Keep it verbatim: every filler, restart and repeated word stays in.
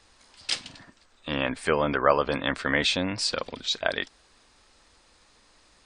and fill in the relevant information. So we'll just add a